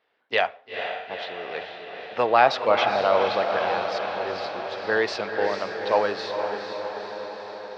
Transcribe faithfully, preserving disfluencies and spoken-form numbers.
Yeah, absolutely. The last question that I always like to ask is it's very simple and um, it's always